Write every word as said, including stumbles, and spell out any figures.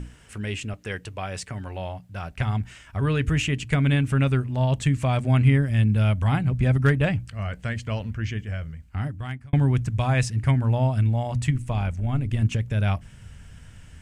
information up there at tobias comer law dot com. I really appreciate you coming in for another Law two fifty-one here. And, uh, Brian, hope you have a great day. All right. Thanks, Dalton. Appreciate you having me. All right. Brian Comer with Tobias and Comer Law and Law two fifty-one. Again, check that out.